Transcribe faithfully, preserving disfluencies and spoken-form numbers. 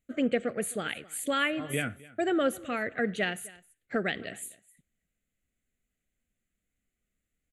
something different with slides. Slides, oh, yeah. for the most part, are just horrendous.